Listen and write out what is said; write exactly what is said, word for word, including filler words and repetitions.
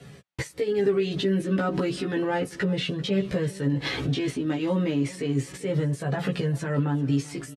Staying in the region, Zimbabwe Human Rights Commission chairperson Jesse Mayome says seven South Africans are among the six